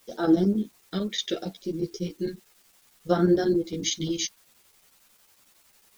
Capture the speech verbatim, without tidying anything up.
Angeln, Outdoor-Aktivitäten, Wandern mit dem Schneeschuh.